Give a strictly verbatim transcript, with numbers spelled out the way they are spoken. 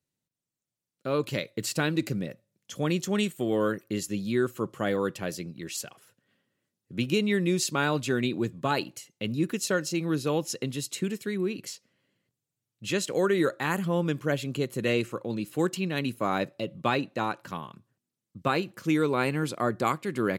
Okay, it's time to commit. twenty twenty-four is the year for prioritizing yourself. Begin your new smile journey with Byte, and you could start seeing results in just two to three weeks. Just order your at-home impression kit today for only fourteen ninety-five at byte dot com. Byte clear aligners are doctor-directed